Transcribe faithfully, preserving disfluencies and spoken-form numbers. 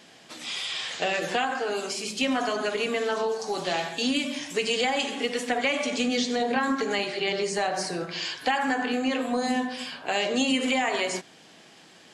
как система долговременного ухода, и выделяй, предоставляйте денежные гранты на их реализацию. Так, например, мы, не являясь